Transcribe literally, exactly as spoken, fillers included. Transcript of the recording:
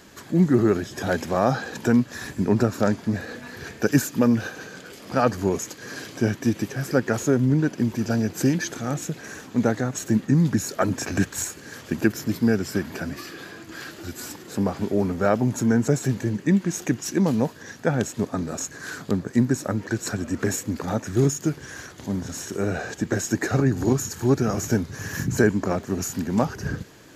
Ungehörigkeit war, denn in Unterfranken, da isst man Bratwurst. Der, die, die Kessler Gasse mündet in die Lange Zehnstraße und da gab es den Imbiss Antlitz. Den gibt es nicht mehr, deswegen kann ich das jetzt so machen, ohne Werbung zu nennen. Das heißt, den, den Imbiss gibt es immer noch, der heißt nur anders. Und bei Imbiss Antlitz hatte die besten Bratwürste und das, äh, die beste Currywurst wurde aus denselben Bratwürsten gemacht.